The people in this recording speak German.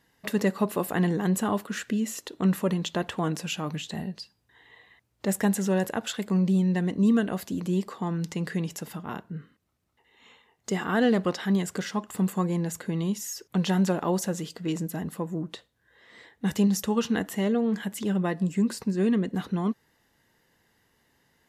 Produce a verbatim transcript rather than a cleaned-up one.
Dort wird der Kopf auf eine Lanze aufgespießt und vor den Stadttoren zur Schau gestellt. Das Ganze soll als Abschreckung dienen, damit niemand auf die Idee kommt, den König zu verraten. Der Adel der Bretagne ist geschockt vom Vorgehen des Königs und Jeanne soll außer sich gewesen sein vor Wut. Nach den historischen Erzählungen hat sie ihre beiden jüngsten Söhne mit nach Nantes